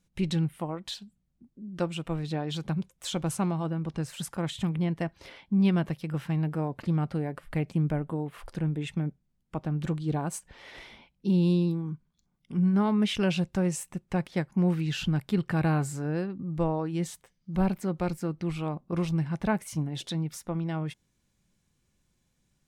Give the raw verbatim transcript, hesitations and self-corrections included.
Pigeon Forge. Dobrze powiedziałaś, że tam trzeba samochodem, bo to jest wszystko rozciągnięte. Nie ma takiego fajnego klimatu jak w Gatlinburgu, w którym byliśmy potem drugi raz. I no myślę, że to jest tak jak mówisz na kilka razy, bo jest bardzo, bardzo dużo różnych atrakcji. No jeszcze nie wspominałeś